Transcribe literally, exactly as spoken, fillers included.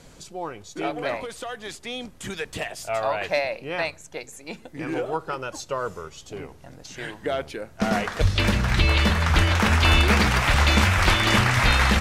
This morning, Steve. I'm going to put Sergeant Steam to the test. All right. Okay. Yeah. Thanks, Casey. And we'll work on that starburst, too. And the shoe. Gotcha. All right.